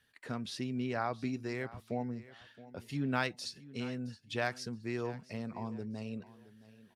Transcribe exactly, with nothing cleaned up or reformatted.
come see me. I'll be there performing a few nights in Jacksonville and on the main